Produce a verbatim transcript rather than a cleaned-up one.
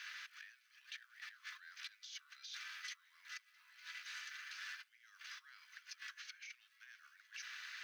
and military aircraft in service throughout the world. We are proud of the professional manner in which we